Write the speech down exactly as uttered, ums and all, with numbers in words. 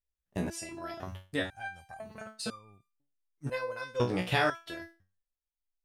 in the same round. Yeah, I have no problem with that. So now when I'm building a character,